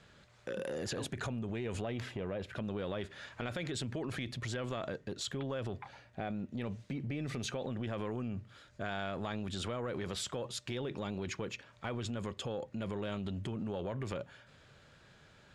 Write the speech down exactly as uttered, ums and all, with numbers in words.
It's, it's become the way of life here, right? It's become the way of life, and I think it's important for you to preserve that at, at school level. Um, you know, be, being from Scotland, we have our own uh, language as well, right? We have a Scots Gaelic language, which I was never taught, never learned, and don't know a word of it.